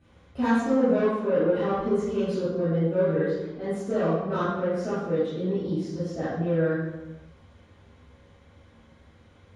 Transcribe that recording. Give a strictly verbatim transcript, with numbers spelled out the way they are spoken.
Casting a vote for it would help his case with women voters and still not bring suffrage in the East a step nearer.